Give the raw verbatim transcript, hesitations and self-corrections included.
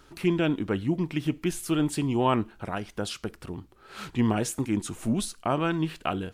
Kindern über Jugendliche bis zu den Senioren reicht das Spektrum. Die meisten gehen zu Fuß, aber nicht alle.